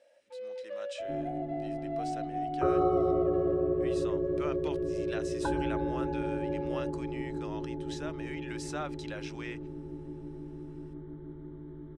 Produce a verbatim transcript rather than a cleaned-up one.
qui montent les matchs euh, des, des postes américains, eux, ils sont, peu importe, il a, c'est sûr, il, a moins de, il est moins connu qu'Henry, tout ça, mais eux, ils le savent qu'il a joué